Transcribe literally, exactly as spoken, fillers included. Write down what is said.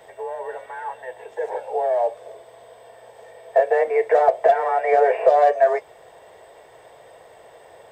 You go over the mountain, it's a different world. And then you drop down on the other side and everything.